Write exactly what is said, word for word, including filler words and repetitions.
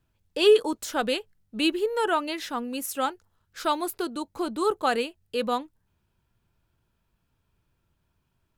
এই উৎসবে বিভিন্ন রঙের সংমিশ্রণ সমস্ত দুঃখ দূর করে এবং